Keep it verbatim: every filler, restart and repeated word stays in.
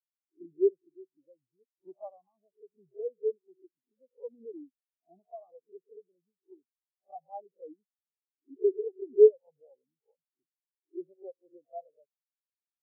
primeiro, se Deus quiser, no Paraná já foi com dois anos consecutivos, eu sou o número um. Aí no Paraná, eu queria ser o Brasil todo. Trabalho para isso. E eu queria aprender essa bola, não pode ser. Eu já estou aposentado agora.